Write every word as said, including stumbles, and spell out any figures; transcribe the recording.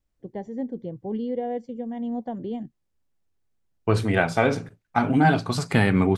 ¿Tú qué haces en tu tiempo libre? A ver si yo me animo también. Pues mira, ¿sabes? Ah, Una de las cosas que me